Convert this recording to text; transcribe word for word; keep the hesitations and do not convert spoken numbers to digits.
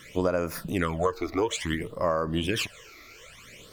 people that have, you know, worked with Milk Street are musicians.